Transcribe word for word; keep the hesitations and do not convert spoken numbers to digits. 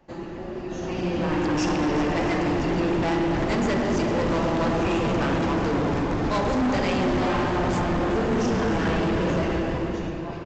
Nemzetközi forgalomban félreváltható. A Montenegro